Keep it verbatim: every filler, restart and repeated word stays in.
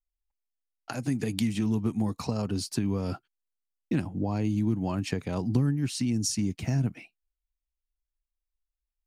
I think that gives you a little bit more clout as to, uh, you know, why you would want to check out Learn Your C N C Academy.